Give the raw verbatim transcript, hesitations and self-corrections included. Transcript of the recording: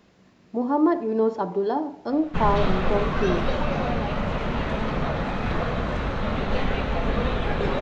Mohamed Eunos Abdullah, Eng Tow and Tom Phillips